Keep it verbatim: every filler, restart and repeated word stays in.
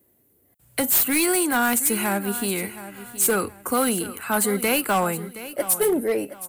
It's really nice to have you here. So, Chloe, how's your day going? It's been great.